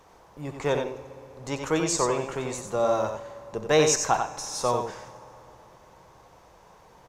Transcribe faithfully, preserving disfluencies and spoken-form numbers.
you can decrease or increase the, the bass cut. So